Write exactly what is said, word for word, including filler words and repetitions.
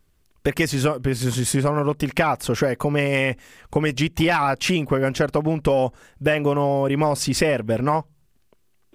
perché si, so, si, si sono rotti il cazzo, cioè come, come G T A cinque che a un certo punto vengono rimossi i server, no?